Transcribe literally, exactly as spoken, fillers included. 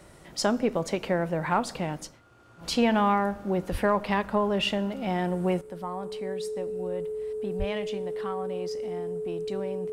Some people take care of their house cats. T N R with the Feral Cat Coalition and with the volunteers that would be managing the colonies and be doing